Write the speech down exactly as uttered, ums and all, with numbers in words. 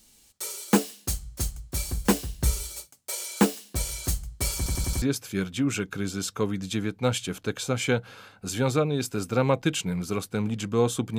Stwierdził, że kryzys COVID dziewiętnaście w Teksasie związany jest z dramatycznym wzrostem liczby osób